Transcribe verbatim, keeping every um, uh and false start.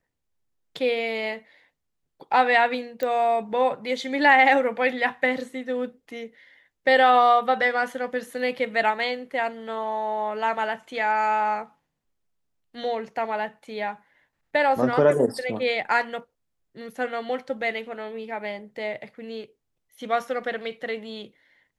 Che aveva vinto, boh, diecimila euro, poi li ha persi tutti. Però, vabbè, ma sono persone che veramente hanno la malattia, molta malattia. Però Ma sono ancora anche persone adesso? che hanno, mm, stanno molto bene economicamente e quindi si possono permettere di